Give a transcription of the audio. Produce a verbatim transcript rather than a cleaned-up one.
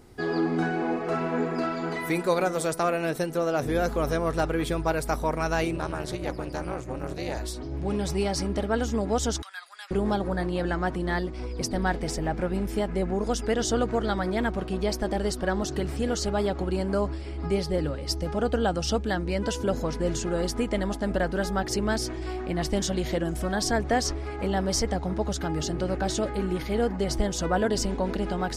cinco grados hasta ahora en el centro de la ciudad. Conocemos la previsión para esta jornada. Inma Mansilla, cuéntanos. Buenos días. Buenos días. Intervalos nubosos con alguna bruma, alguna niebla matinal este martes en la provincia de Burgos, pero solo por la mañana, porque ya esta tarde esperamos que el cielo se vaya cubriendo desde el oeste. Por otro lado, soplan vientos flojos del suroeste y tenemos temperaturas máximas en ascenso ligero en zonas altas, en la meseta con pocos cambios. En todo caso, el ligero descenso. Valores en concreto máximos